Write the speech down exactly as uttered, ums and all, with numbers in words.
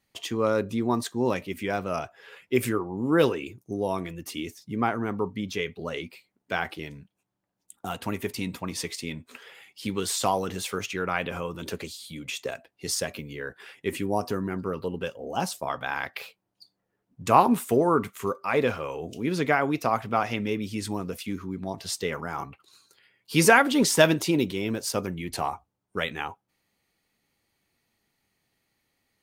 to a D one school. Like if you have a, if you're really long in the teeth, you might remember B J Blake back in uh, twenty fifteen, twenty sixteen. He was solid his first year at Idaho, then took a huge step his second year. If you want to remember a little bit less far back, Dom Ford for Idaho. He was a guy we talked about. Hey, maybe he's one of the few who we want to stay around. He's averaging seventeen a game at Southern Utah right now.